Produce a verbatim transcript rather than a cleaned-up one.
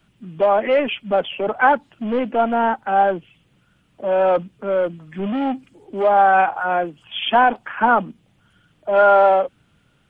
داعش به سرعت میدانه از جنوب و از شرق هم